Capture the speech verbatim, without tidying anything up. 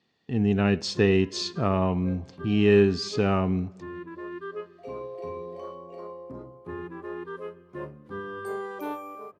in the United States. Um, he is um,